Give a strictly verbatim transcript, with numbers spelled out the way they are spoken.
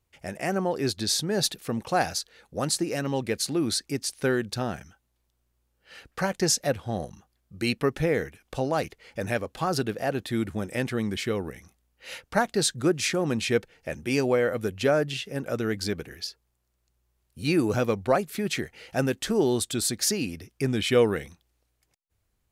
An animal is dismissed from class once the animal gets loose its third time. Practice at home. Be prepared, polite, and have a positive attitude when entering the show ring. Practice good showmanship and be aware of the judge and other exhibitors. You have a bright future and the tools to succeed in the show ring.